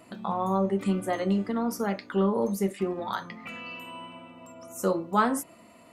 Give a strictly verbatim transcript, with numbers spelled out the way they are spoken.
all the things that, and you can also add cloves if you want. So once